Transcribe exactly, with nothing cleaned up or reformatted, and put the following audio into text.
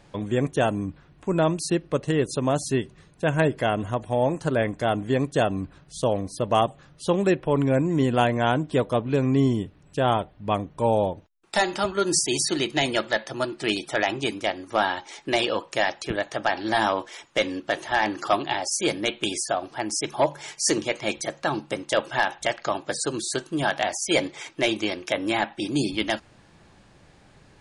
ของเวียงจันทน์ผู้นำสิบประเทศสมาชิกจะให้การรับร้องแถลงการเวียงจันทน์สองฉบับสงฤทธิ์ผลเงินมีรายงานเกี่ยวกับเรื่องนี้จากบางกอกท่านทองรุ่นศรีสุฤทธิ์นายกรัฐมนตรีแถลงยืนยันว่าในโอกาสที่รัฐบาลลาวเป็นประธานของอาเซียนในปีสองพันสิบหกซึ่งเฮ็ดให้จะต้องเป็นเจ้าภาพจัดกองประชุมสุดยอดอาเซียนในเดือนกันยายนปีนี้อยู่นะ